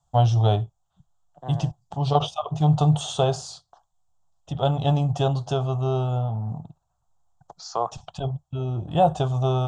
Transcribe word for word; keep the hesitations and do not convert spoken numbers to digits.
mais joguei. E Uhum. tipo, os jogos estavam- tinham tanto sucesso. Tipo, a, a Nintendo teve de. Só. Tipo, teve de. Yeah, teve de